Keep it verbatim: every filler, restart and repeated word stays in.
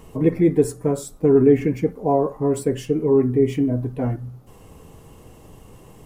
publicly discuss the relationship or her sexual orientation at the time.